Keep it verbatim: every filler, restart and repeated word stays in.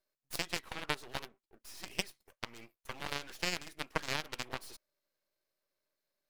C J Carr doesn't want to. He's, I mean, from what I understand, he's been pretty adamant he wants to